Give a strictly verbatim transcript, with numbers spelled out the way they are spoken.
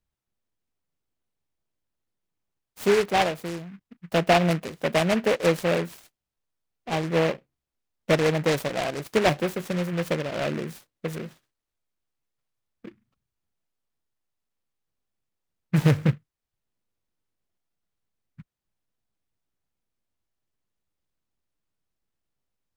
Sí, claro, sí, totalmente, totalmente, eso es algo terriblemente desagradable. Es que las dos escenas son desagradables. Eso es.